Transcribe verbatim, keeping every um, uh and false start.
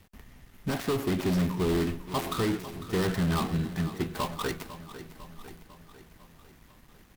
Natural features include Huff Creek, Jericho Mountain and Pidcock Creek.